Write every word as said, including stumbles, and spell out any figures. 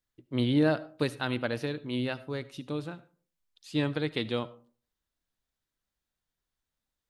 Mi vida, pues a mi parecer, mi vida fue exitosa siempre que yo